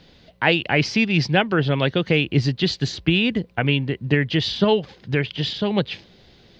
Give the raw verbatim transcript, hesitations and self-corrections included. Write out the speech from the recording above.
I, I see these numbers and I'm like, okay, is it just the speed? I mean, they're just so there's just so much